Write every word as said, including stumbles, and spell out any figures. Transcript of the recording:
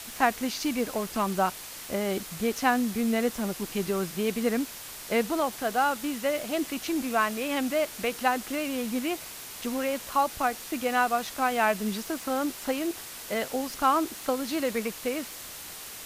sertleştiği bir ortamda e, geçen günlere tanıklık ediyoruz diyebilirim. E, bu noktada biz de hem seçim güvenliği hem de beklentileriyle ilgili Cumhuriyet Halk Partisi Genel Başkan Yardımcısı Sayın, Sayın e, Oğuz Kağan Salıcı ile birlikteyiz.